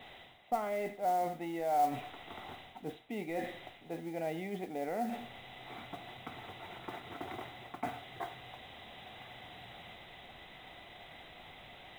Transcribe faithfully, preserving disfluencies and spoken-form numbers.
side of the um, the spigot that we're gonna use it later.